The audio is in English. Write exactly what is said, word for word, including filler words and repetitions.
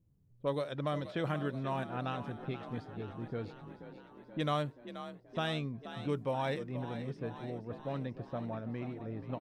So I've got at the moment two hundred nine unanswered text messages because, you know, saying goodbye at the end of the message or responding to someone immediately is not